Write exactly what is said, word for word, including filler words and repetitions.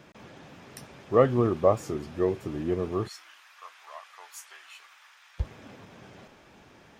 Regular buses go to the university from Rockville station.